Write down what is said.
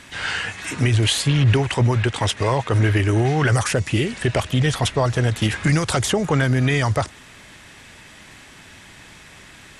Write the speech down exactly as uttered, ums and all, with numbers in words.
Mais aussi d'autres modes de transport comme le vélo, la marche à pied, fait partie des transports alternatifs. Une autre action qu'on a menée en partie